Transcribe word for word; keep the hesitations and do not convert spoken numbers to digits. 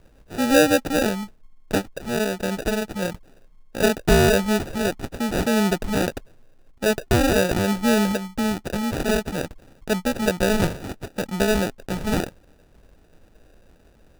he will return, but her and Erdhad, that er whose hurt too soon depart, that er and whom have beat and hurt her, the bitter burneth, that burneth the heart.